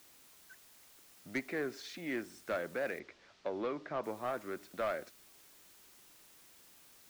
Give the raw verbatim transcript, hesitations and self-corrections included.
Because she is diabetic, a low-carbohydrate diet